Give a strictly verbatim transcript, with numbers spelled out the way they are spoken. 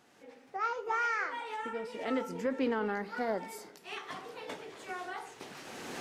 And it's dripping on our heads.